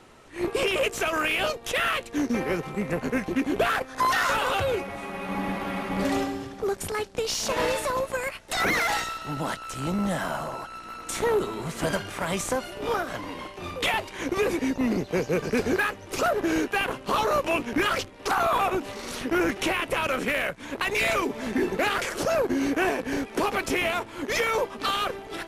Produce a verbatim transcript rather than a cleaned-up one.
It's a real cat! Looks like this show is over. What do you know? Two for the price of one. Get that, that horrible cat out of here! And you, puppeteer, you are